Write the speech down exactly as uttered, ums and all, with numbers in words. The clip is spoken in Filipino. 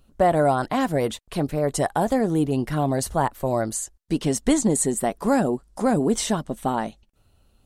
better on average compared to other leading commerce platforms. Because businesses that grow, grow with Shopify.